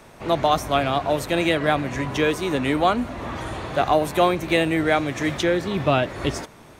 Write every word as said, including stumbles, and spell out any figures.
Not Barcelona. I was going to get a Real Madrid jersey, the new one. That I was going to get a new Real Madrid jersey, but it's